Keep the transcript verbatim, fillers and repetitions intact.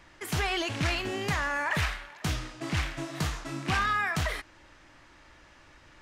It's really green now.